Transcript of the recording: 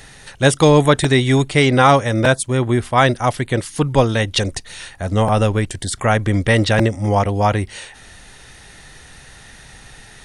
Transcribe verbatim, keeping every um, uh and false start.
Let's go over to the U K now, and that's where we find African football legend, and no other way to describe him, Benjani Mwaruwari.